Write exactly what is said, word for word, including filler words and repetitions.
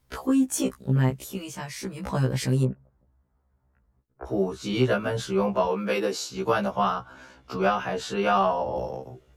推进。我们来听一下市民朋友的声音。普及人们使用保温杯的习惯的话，主要还是要